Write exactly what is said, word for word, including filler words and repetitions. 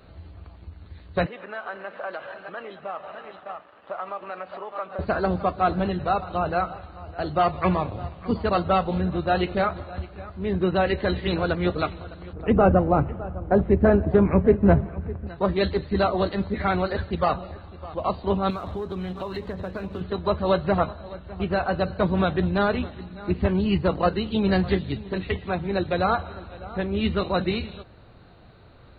فهبنا أن نسأله من الباب، فأمرنا مسروقا فسأله فقال من الباب؟ قال الباب عمر. كسر الباب منذ ذلك منذ ذلك الحين ولم يغلق. عباد الله، الفتن جمع فتنة، وهي الابتلاء والامتحان والاختبار، وأصلها مأخوذ من قولك فتنت الفضة والذهب إذا أذبتهما بالنار بتمييز الرديء من الجيد. في الحكمة من البلاء تمييز الرديء